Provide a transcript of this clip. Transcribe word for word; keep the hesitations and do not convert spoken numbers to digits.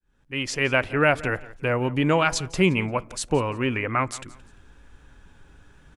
They say that hereafter there will be no ascertaining what the spoil really amounts to.